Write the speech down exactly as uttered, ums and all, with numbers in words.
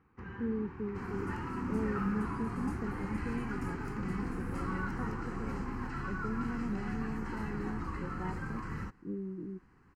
Sí, sí, sí. Eh, muchísimas personas tienen retrasos en esto, pero a mí me parece que esto es una manera muy bonita de expresarse y